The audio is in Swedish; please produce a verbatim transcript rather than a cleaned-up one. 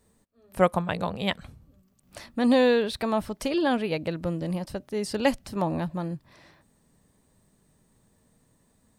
för att komma igång igen. Men hur ska man få till en regelbundenhet? För att det är så lätt för många att man